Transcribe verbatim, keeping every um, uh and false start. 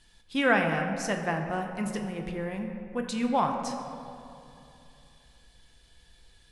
Here I am, said Vampa, instantly appearing. What do you want?